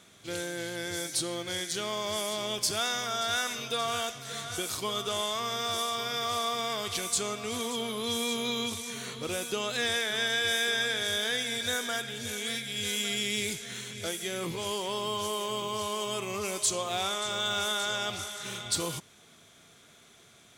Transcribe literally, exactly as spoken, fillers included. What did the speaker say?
تو نجاتم داد به خدا که تو نور دو عین منی. اگه هر تو ام تو